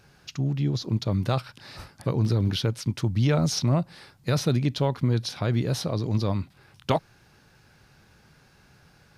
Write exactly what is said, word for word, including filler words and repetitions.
Studios unterm Dach bei unserem geschätzten Tobias. Ne? Erster Digitalk mit H I B S, also unserem Doc.